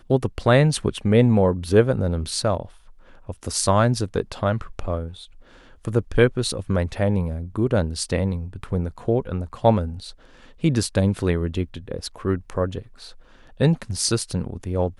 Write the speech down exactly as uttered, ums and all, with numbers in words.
All the plans which men more observant than himself, of the signs of that time proposed, for the purpose of maintaining a good understanding between the court and the commons, he disdainfully rejected as crude projects, inconsistent with the old